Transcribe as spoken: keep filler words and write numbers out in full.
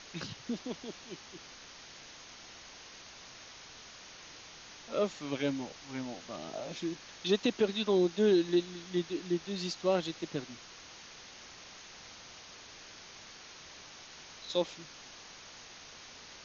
Ouf, vraiment, vraiment. Bah, je- j'étais perdu dans deux, les, les deux, les deux histoires, j'étais perdu. Sauf